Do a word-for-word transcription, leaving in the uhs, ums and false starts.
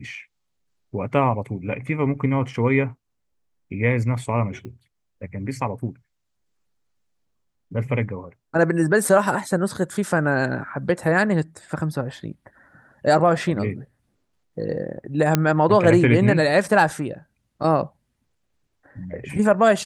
مش وقتها على طول. لا، الفيفا ممكن يقعد شويه يجهز نفسه على مشروط، لكن بيس على طول. ده الفرق الجوهري. انا بالنسبه لي صراحه احسن نسخه فيفا انا حبيتها يعني كانت فيفا خمسة وعشرين، إيه، اربعة وعشرين ليه؟ قصدي. آه، لا، موضوع انت لعبت غريب لان انا الاثنين؟ عرفت العب فيها. اه، ماشي. فيفا اربعة وعشرين